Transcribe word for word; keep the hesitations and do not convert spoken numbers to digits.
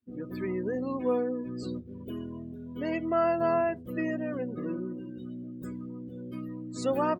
Your three little words made my life bitter and blue. So I